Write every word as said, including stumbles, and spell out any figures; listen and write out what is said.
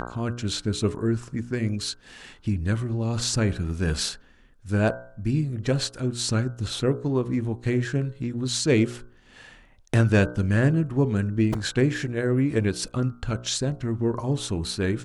consciousness of earthly things, he never lost sight of this, that being just outside the circle of evocation, he was safe, and that the man and woman being stationary in its untouched center were also safe,